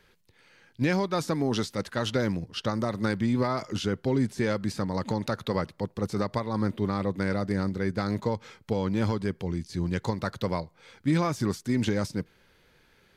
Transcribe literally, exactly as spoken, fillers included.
Nehoda sa môže stať každému. Štandardné býva, že polícia by sa mala kontaktovať. Podpredseda parlamentu Národnej rady Andrej Danko po nehode políciu nekontaktoval. Vyhlásil s tým, že jasne